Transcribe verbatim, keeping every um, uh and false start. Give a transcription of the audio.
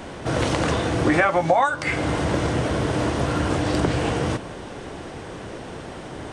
We have a mark.